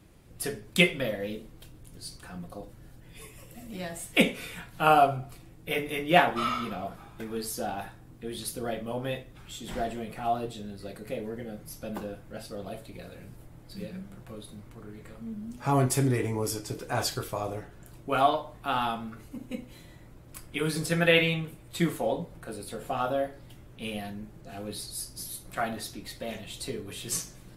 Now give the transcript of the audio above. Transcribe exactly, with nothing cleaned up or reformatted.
to get married. It was comical. Yes. um, and, and yeah, we, you know, it was, uh, it was just the right moment. She was graduating college, and it was like, okay, we're going to spend the rest of our life together. And so yeah, I proposed in Puerto Rico. Mm-hmm. How intimidating was it to ask her father? Well, um, it was intimidating twofold, because it's her father, and I was trying to speak Spanish too, which is